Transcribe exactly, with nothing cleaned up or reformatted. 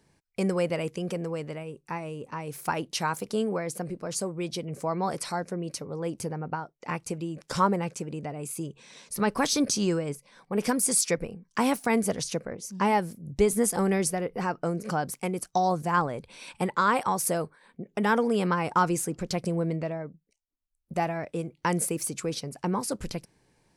in the way that I think, in the way that I, I, I fight trafficking, whereas some people are so rigid and formal, it's hard for me to relate to them about activity, common activity that I see. So my question to you is, when it comes to stripping, I have friends that are strippers. Mm-hmm. I have business owners that have owned clubs, and it's all valid. And I also, not only am I obviously protecting women that are that are in unsafe situations, I'm also protecting